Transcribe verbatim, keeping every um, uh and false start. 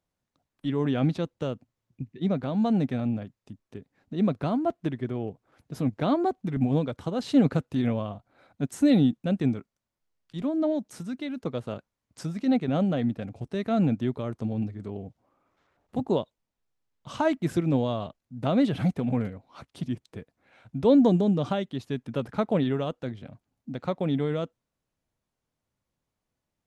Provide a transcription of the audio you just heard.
いろいろやめちゃった。今頑張んなきゃなんないって言って。で今頑張ってるけど、でその頑張ってるものが正しいのかっていうのは、常に、なんて言うんだろう、いろんなものを続けるとかさ、続けなきゃなんないみたいな固定観念ってよくあると思うんだけど、僕は廃棄するのはダメじゃないと思うのよ、はっきり言って。どんどんどんどん廃棄してって、だって過去にいろいろあったわけじゃん。で過去にいろいろあっ